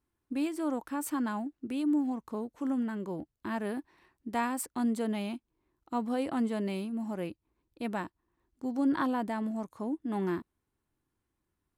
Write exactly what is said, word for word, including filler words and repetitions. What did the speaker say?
बे जर'खा सानाव बे महरखौ खुलुमनांगौ आरो दास अन्जनेय, अभय अन्जनेय महरै, एबा गुबुन आलादा महरखौ नङा।